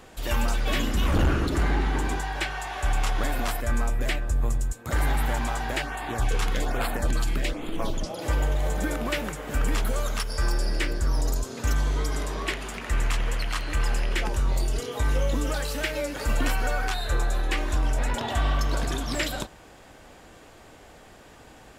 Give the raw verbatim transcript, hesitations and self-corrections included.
Step my back. Rats won't step my back. Uh, Purse won't step my back. Yeah, they will step my back. Uh. Big money, big car. We my chain, we start.